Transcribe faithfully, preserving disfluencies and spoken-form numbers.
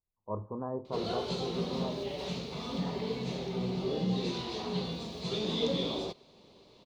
और सुना है साल बाद